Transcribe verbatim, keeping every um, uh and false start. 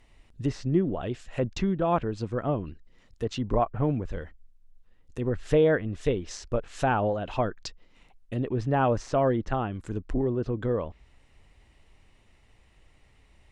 This new wife had two daughters of her own that she brought home with her. They were fair in face, but foul at heart, and it was now a sorry time for the poor little girl.